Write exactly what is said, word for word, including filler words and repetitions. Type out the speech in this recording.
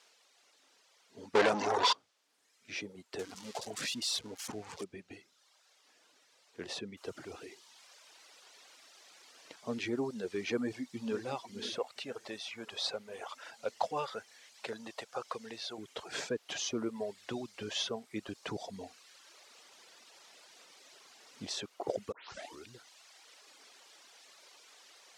Mon bel amour, gémit-elle, mon grand fils, mon pauvre bébé. Elle se mit à pleurer. Angelo n'avait jamais vu une larme sortir des yeux de sa mère, à croire qu'elle n'était pas comme les autres, faite seulement d'eau, de sang et de tourments. Il se courba.